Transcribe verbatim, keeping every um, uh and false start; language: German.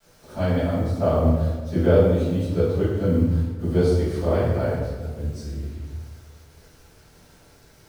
Keine Angst haben, sie werden dich nicht erdrücken, du wirst die Freiheit darin sehen.